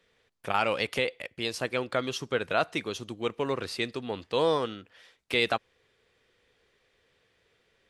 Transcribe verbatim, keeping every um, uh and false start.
Claro, es que eh, piensa que es un cambio súper drástico, eso tu cuerpo lo resiente un montón, que